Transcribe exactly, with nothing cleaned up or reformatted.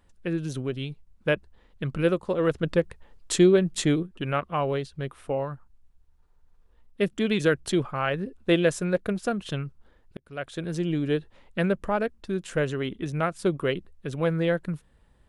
as it is witty, that in political arithmetic, two and two do not always make four. If duties are too high, they lessen the consumption, the collection is eluded, and the product to the treasury is not so great as when they are confined.